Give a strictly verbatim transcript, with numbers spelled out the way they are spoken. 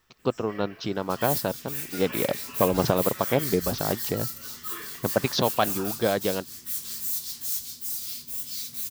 keturunan Cina Makassar kan, jadi ya, kalau masalah berpakaian bebas aja. Yang penting sopan juga, jangan